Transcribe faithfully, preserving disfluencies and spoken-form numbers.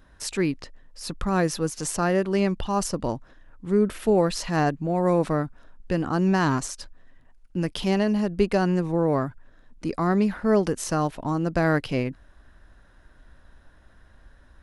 Street, surprise was decidedly impossible. Rude force had, moreover, been unmasked, and the cannon had begun the roar. The army hurled itself on the barricade.